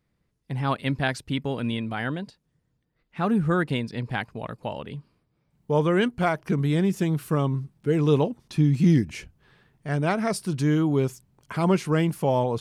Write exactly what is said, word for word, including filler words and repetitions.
and how it impacts people and the environment? How do hurricanes impact water quality? Well, their impact can be anything from very little to huge. And that has to do with how much rainfall